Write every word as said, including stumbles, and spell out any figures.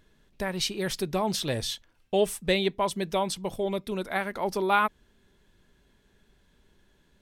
Tijdens je eerste dansles? Of ben je pas met dansen begonnen toen het eigenlijk al te laat